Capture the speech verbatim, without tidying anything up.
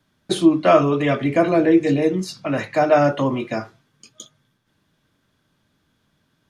Resultado de aplicar la ley de Lenz a la escala atómica.